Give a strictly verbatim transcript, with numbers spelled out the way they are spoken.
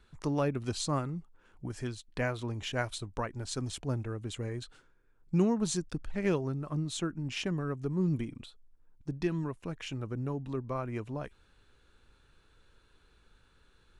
the light of the sun, with his dazzling shafts of brightness and the splendor of his rays, nor was it the pale and uncertain shimmer of the moonbeams, the dim reflection of a nobler body of light.